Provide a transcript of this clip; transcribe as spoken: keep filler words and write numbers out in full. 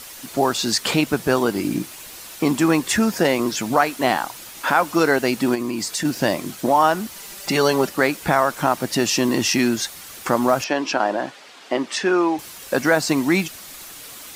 Force's capability in doing two things right now. How good are they doing these two things? One, dealing with great power competition issues from Russia and China, and two, addressing regional